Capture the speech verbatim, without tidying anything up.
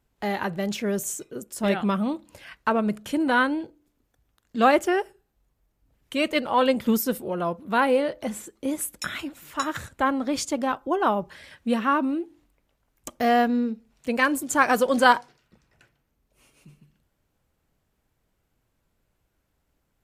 äh, adventurous Zeug ja. machen. Aber mit Kindern, Leute, geht in All-Inclusive-Urlaub, weil es ist einfach dann richtiger Urlaub. Wir haben ähm, den ganzen Tag, also unser